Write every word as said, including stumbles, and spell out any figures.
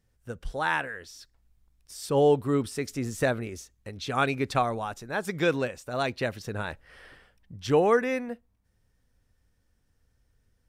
the Platters, soul group sixties and seventies, and Johnny Guitar Watson. That's a good list. I like Jefferson High. Jordan